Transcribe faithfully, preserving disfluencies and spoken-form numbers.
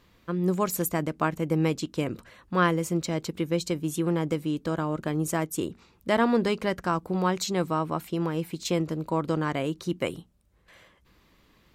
Nu vor să stea departe de Magic Camp, mai ales în ceea ce privește viziunea de viitor a organizației, dar amândoi cred că acum altcineva va fi mai eficient în coordonarea echipei.